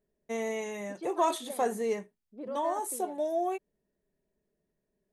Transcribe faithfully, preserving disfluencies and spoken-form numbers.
O É, que eu gosto de mais tem? fazer. Virou Nossa, terapia. muito.